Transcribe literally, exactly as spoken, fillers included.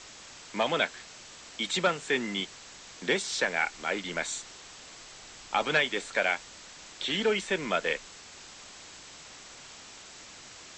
まもなくいちばん線に列車が参ります。危ないですから黄色い線まで